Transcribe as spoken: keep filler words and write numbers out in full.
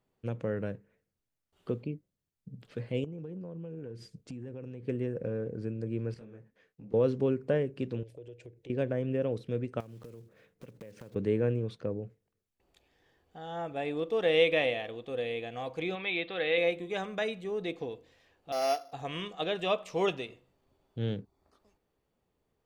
ना पड़ रहा है, क्योंकि है ही नहीं भाई नॉर्मल चीज़ें करने के लिए अ, जिंदगी में समय। बॉस बोलता है कि तुमको जो छुट्टी का टाइम दे रहा हूँ उसमें भी काम करो, पर पैसा तो देगा नहीं उसका वो। हाँ भाई, वो तो रहेगा यार, वो तो रहेगा नौकरियों में, ये तो रहेगा ही, क्योंकि हम भाई जो देखो, आ, हम अगर जॉब छोड़ दे हम्म।